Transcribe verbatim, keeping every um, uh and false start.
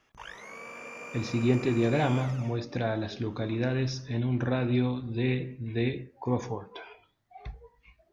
El siguiente diagrama muestra a las localidades en un radio de de Crawford.